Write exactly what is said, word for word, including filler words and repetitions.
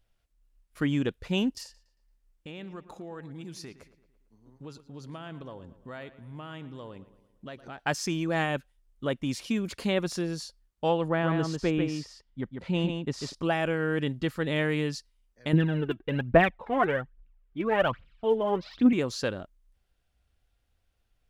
for you to paint and record music was was mind-blowing, right? Mind-blowing. Like, I, I see you have, like, these huge canvases all around, around the, the space. space. Your, your paint is splattered in different areas. And then in the, in the back corner, you had a full-on studio set up.